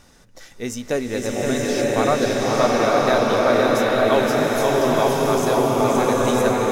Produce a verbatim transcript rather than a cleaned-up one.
Ezitările de moment și paradele purtate de Ardeal Mihai au ținut sautul la ora zero,